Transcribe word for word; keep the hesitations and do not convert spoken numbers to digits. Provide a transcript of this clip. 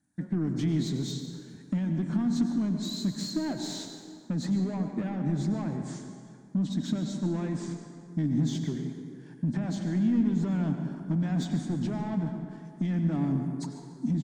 of Jesus and the consequent success as he walked out his life, most successful life in history. And Pastor Ian has done a, a masterful job in um, his